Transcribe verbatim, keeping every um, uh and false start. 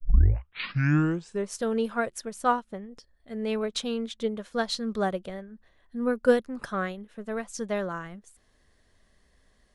Cheers. Their stony hearts were softened, and they were changed into flesh and blood again, and were good and kind for the rest of their lives.